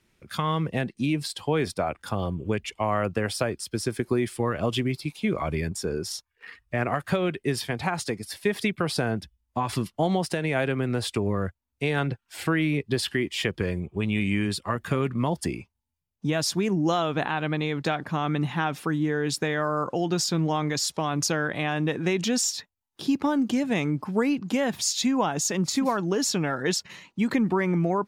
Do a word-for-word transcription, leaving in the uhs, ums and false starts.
dot com and eves toys dot com, which are their sites specifically for L G B T Q audiences. And our code is fantastic. It's fifty percent off of almost any item in the store and free discreet shipping when you use our code MULTI. Yes, we love adam and eve dot com and have for years. They are our oldest and longest sponsor, and they just keep on giving great gifts to us and to our listeners. You can bring more